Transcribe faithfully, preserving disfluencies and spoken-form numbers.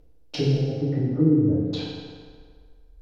Genetic improvement.